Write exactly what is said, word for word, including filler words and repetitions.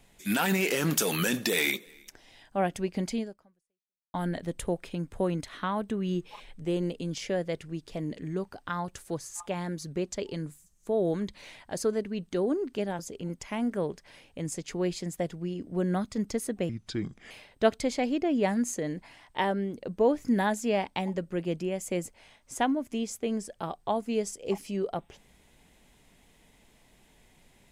nine a.m. till midday. All right, we continue the conversation on the talking point. How do we then ensure that we can look out for scams, better informed, uh, so that we don't get us entangled in situations that we were not anticipating? Doctor Shahida Jansen, um, both Nazia and the Brigadier says some of these things are obvious if you apply